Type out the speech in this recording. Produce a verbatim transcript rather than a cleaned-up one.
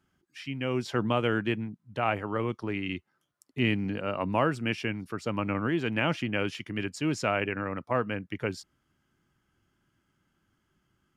she knows her mother didn't die heroically in a Mars mission for some unknown reason. Now she knows she committed suicide in her own apartment because